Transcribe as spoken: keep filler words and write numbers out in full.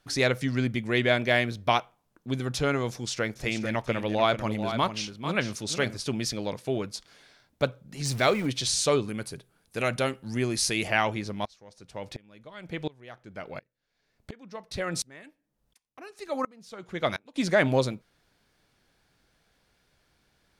because he had a few really big rebound games, but with the return of a full-strength team, strength they're not going to rely upon him as much. They're not even full strength. They're still missing a lot of forwards. But his value is just so limited that I don't really see how he's a must-roster twelve-team league guy, and people have reacted that way. People dropped Terrence Mann. I don't think I would have been so quick on that. Look, his game wasn't